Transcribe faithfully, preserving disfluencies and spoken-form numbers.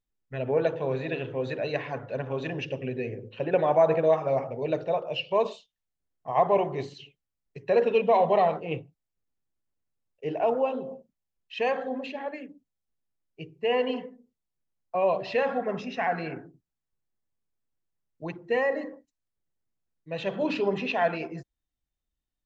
ما انا بقول لك فوازير غير فوازير اي حد، انا فوازيري مش تقليديه. خلينا مع بعض كده واحده واحده. بقول لك ثلاث اشخاص عبروا الجسر، الثلاثه دول بقى عباره عن ايه؟ الاول شافه ومشي عليه، الثاني اه شافه وما مشيش عليه، والثالث ما شافوش وما مشيش عليه.